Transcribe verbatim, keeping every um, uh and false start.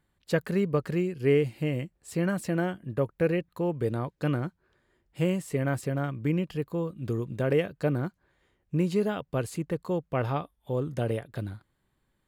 ᱪᱟᱹᱠᱨᱤ ᱵᱟᱹᱠᱨᱤ ᱨᱮ ᱦᱮᱸ ᱥᱮᱬᱟ ᱥᱮᱬᱟ ᱰᱚᱠᱴᱚᱨᱮᱴ ᱠᱚ ᱵᱮᱱᱟᱜ ᱠᱟᱱᱟ, ᱦᱮᱸ ᱥᱮᱬᱟ ᱥᱮᱬᱟ ᱵᱤᱱᱤᱰ ᱨᱮᱠᱚ ᱫᱩᱲᱩᱵ ᱫᱟᱲᱮᱭᱟᱜ ᱠᱟᱱᱟ, ᱱᱤᱡᱮᱨᱟᱜ ᱯᱟᱹᱨᱥᱤ ᱛᱮᱠᱚ ᱯᱟᱲᱦᱟᱣ ᱚᱞ ᱫᱟᱲᱮᱭᱟᱜ ᱠᱟᱱᱟ ᱾